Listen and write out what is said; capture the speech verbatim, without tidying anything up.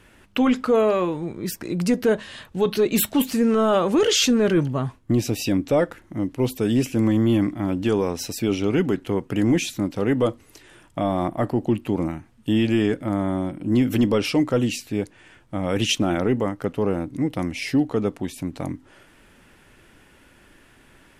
только где-то вот искусственно выращенная рыба? Не совсем так. Просто если мы имеем дело со свежей рыбой, то преимущественно это рыба аквакультурная или в небольшом количестве речная рыба, которая, ну, там, щука, допустим, там,